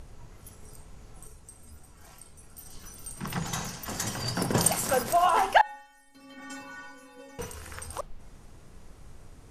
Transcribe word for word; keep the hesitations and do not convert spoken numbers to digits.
Yes, good boy.